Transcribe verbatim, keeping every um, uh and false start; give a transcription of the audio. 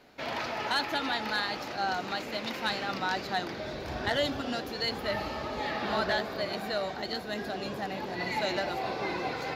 After my match, uh, my semi-final match, I, I don't even know today's the Mother's Day, so I just went on the internet and I saw a lot of people